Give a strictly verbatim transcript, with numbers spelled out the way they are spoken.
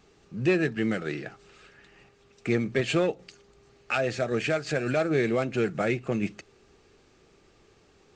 desde el primer día, que empezó a desarrollarse a lo largo y a lo ancho del país con distintos